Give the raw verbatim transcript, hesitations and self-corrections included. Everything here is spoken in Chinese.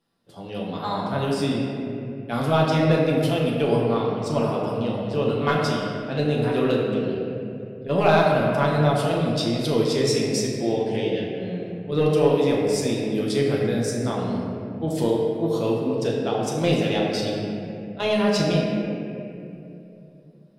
朋友嘛，嗯、他就是，比方说他今天认定，所以你对我很好，你是我的好朋友，你是我的麻吉，他认定他就认定了。然后后来他可能发现到，所以你其实做有些事情是不 OK 的，嗯，或者说做一种事情，有些可能真的是那种不合不合乎正道，是昧着良心。那因为他前面